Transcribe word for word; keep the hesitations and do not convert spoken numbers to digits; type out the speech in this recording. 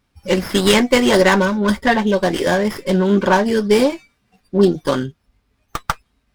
El siguiente diagrama muestra a las localidades en un radio de de Winton.